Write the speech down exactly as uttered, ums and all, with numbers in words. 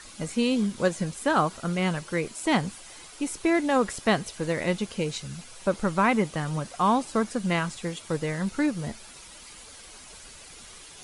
As he was himself a man of great sense, he spared no expense for their education, but provided them with all sorts of masters for their improvement.